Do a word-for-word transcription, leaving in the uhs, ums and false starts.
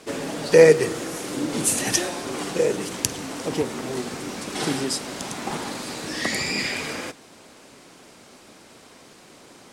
Dead. It's dead. Dead. Okay. Take this.